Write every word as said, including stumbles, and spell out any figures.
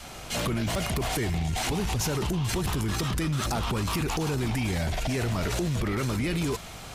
Con el Pack Top diez podés pasar un puesto del Top diez a cualquier hora del día y armar un programa diario